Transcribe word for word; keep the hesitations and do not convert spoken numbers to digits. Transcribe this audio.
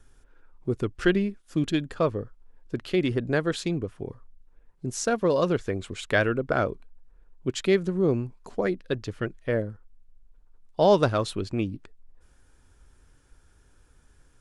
with a pretty fluted cover that Katy had never seen before, and several other things were scattered about, which gave the room quite a different air. All the house was neat,